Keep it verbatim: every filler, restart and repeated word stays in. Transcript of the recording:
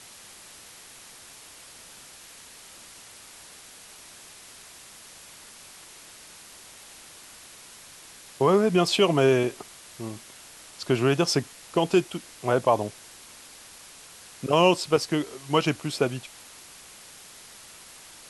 Ouais, ouais, bien sûr, mais Hmm. Ce que je voulais dire, c'est que quand t'es tout... Ouais, pardon. Non, c'est parce que moi j'ai plus l'habitude.